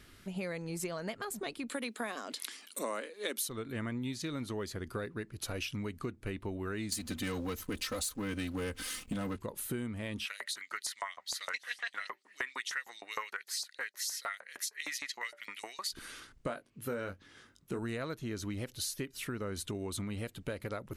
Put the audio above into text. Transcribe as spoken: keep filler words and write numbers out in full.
here in New Zealand. That must make you pretty proud. Oh, absolutely. I mean, New Zealand's always had a great reputation. We're good people. We're easy to deal with. We're trustworthy. We're, you know, we've got firm handshakes and good smiles. So, you know, when we travel the world, it's it's uh, it's easy to open doors. But the the reality is we have to step through those doors and we have to back it up with